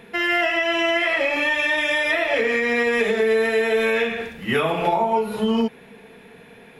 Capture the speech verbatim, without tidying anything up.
Yamazı